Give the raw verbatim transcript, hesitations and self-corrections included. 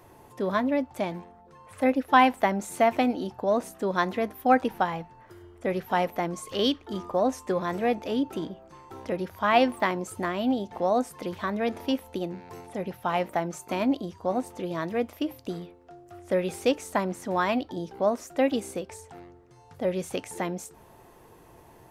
two hundred ten. thirty-five times seven equals two hundred forty-five. thirty-five times eight equals two hundred eighty. thirty-five times nine equals three hundred fifteen. thirty-five times ten equals three hundred fifty. thirty-six times one equals thirty-six. thirty-six times